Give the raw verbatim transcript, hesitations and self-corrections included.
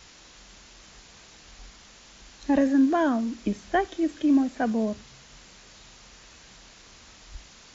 Розенбаум, Исаакиевский мой собор.